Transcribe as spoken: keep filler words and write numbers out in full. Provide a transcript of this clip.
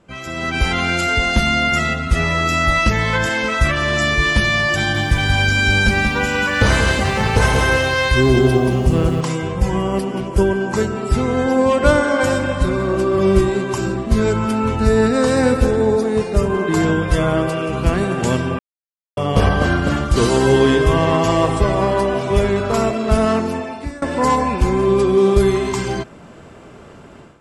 Dù hân hoan tôn vinh Chúa đã lên trời, nhân thế vui tâu điều nhạc khái hoàn rồi hòa xong gây tan nát kiếp con người.